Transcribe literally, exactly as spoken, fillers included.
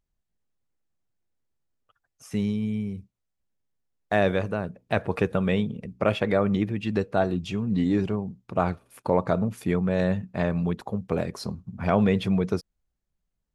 Sim, é verdade. É porque também, para chegar ao nível de detalhe de um livro, para colocar num filme, é, é muito complexo. Realmente, muitas.